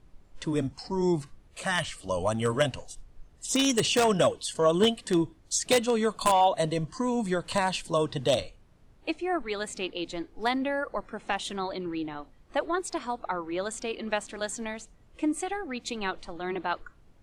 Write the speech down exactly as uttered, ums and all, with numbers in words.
to improve cash flow on your rentals. See the show notes for a link to schedule your call and improve your cash flow today. If you're a real estate agent, lender, or professional in Reno that wants to help our real estate investor listeners, consider reaching out to learn about